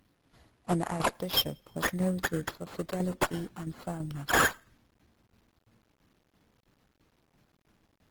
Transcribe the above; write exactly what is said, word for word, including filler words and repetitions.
and the Archbishop was noted for fidelity and firmness.